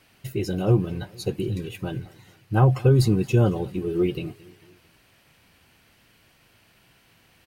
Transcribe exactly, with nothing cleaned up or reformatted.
"Life is an omen," said the Englishman, now closing the journal he was reading.